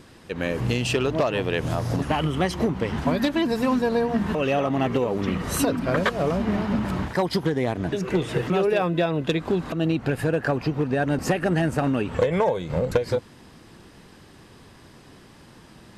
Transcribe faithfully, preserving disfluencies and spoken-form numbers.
Vin și lătoare vremea acum. Dar nu-s mai scumpe. Mai depinde de unde le iau. Le iau la mâna a doua unii. Sunt care le iau la mâna a doua. Cauciucuri de iarnă. Spuse. Eu le am de anul trecut. Oamenii preferă cauciucuri de iarnă second hand sau noi? Păi noi, nu?